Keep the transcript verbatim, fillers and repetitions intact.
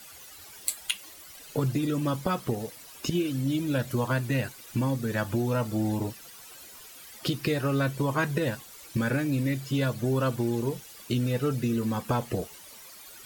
Odilo mapapo tye inyim latwok adek ma obedo aburu aburu. Kiketo latwok adek ma rangine tye aburu aburu inget odilo mapapo.